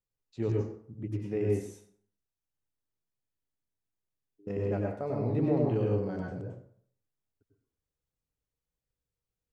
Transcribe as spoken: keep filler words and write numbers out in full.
Yok, bitkideyiz. Leylak, tamam. Limon diyorum ben de.